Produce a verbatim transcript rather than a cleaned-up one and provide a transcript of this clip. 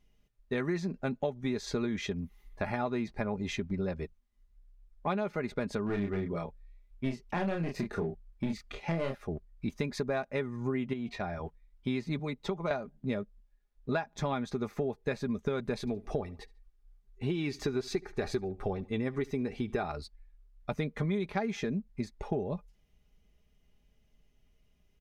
There isn't an obvious solution to how these penalties should be levied. I know Freddie Spencer really, really well. He's analytical. He's careful. He thinks about every detail. He is. We talk about, you know, lap times to the fourth decimal, third decimal point. He is to the sixth decimal point in everything that he does. I think communication is poor.